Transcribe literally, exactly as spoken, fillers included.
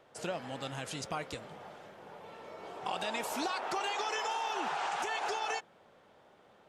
Ström och den här frisparken. Ja, den är flack och den går i mål! Den går i...